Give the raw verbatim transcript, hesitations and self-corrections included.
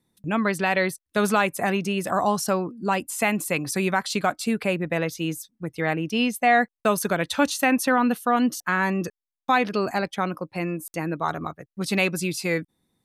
numbers, letters. Those lights, L E Ds, are also light sensing. So you've actually got two capabilities with your L E Ds there. It's also got a touch sensor on the front and five little electronical pins down the bottom of it, which enables you to